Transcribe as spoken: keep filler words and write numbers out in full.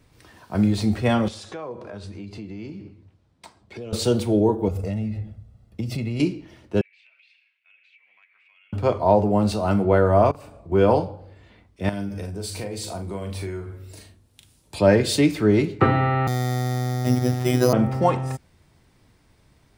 I'm using Piano Scope as an E T D. Piano Sense will work with any E T D that input. All the ones that I'm aware of will. And in this case, I'm going to play C three. And you can see that I'm point